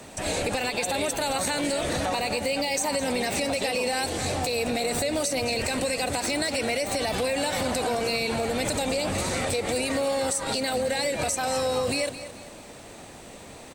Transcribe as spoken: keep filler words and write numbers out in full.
y para la que estamos trabajando para que tenga esa denominación de calidad que merecemos en el campo de Cartagena, que merece la Puebla, junto con el monumento también que pudimos inaugurar el pasado viernes.